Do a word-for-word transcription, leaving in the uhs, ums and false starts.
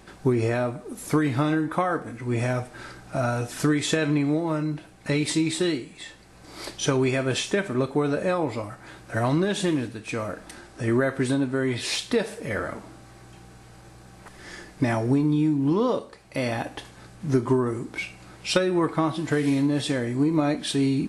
We have three hundred carbons. We have uh, three seventy-one A C Cs. So we have a stiffer. Look where the L's are. They're on this end of the chart. They represent a very stiff arrow. Now when you look at the groups, say we're concentrating in this area, we might see